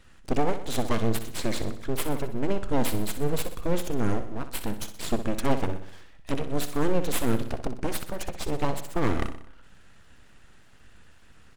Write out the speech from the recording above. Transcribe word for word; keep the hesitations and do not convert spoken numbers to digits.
The directors of that institution consulted many persons who were supposed to know what steps should be taken, and it was finally decided that the best protection against fire